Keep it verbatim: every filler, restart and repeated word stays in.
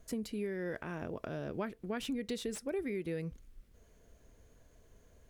listening to your uh, uh, wash- washing your dishes, whatever you're doing.